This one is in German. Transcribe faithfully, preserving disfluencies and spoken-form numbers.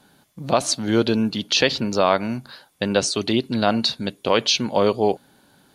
Was würden die Tschechen sagen, wenn das Sudetenland mit deutschem Euro